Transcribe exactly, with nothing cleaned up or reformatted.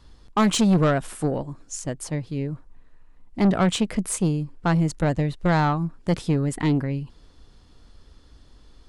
"Archie, you are a fool," said Sir Hugh. And Archie could see by his brother's brow that Hugh was angry.